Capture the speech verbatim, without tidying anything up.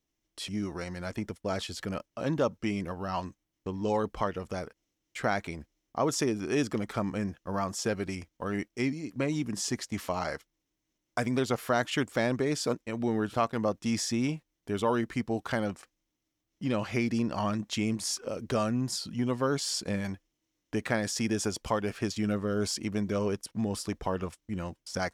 to you, Raymond. I think the Flash is going to end up being around the lower part of that tracking. I would say it is going to come in around seventy or eighty, maybe even sixty-five. I think there's a fractured fan base when we're talking about D C. There's already people kind of, you know, hating on James uh, Gunn's universe, and they kind of see this as part of his universe, even though it's mostly part of, you know, Zack